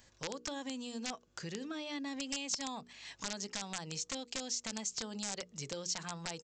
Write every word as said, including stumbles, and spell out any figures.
オートアベニューの車屋ナビゲーション。この時間は西東京市田無町にある自動車販売